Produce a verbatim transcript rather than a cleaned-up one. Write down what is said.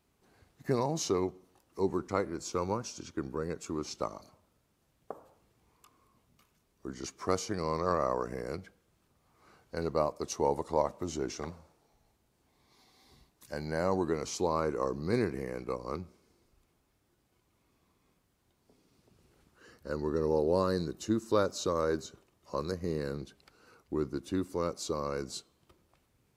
You can also over-tighten it so much that you can bring it to a stop. We're just pressing on our hour hand and about the twelve o'clock position. And now we're going to slide our minute hand on. And we're going to align the two flat sides on the hand with the two flat sides